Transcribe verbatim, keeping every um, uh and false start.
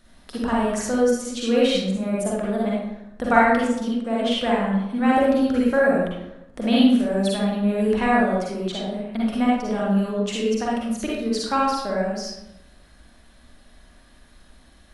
Keep Eye exposed to situations near its upper limit. The bark is deep reddish-brown and rather deeply furrowed, the main furrows running nearly parallel to each other and connected on the old trees by conspicuous cross furrows.